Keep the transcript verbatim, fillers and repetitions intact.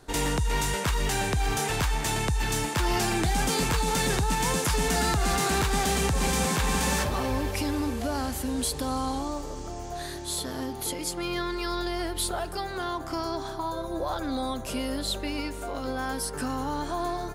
Stop. Said taste me on your lips like I'm alcohol. One more kiss before last call.